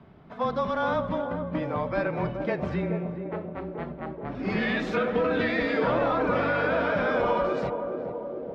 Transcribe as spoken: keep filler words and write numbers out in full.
Φωτογράφου πίνω βερμούτ και τζιν. Είσαι πολύ ωραίος.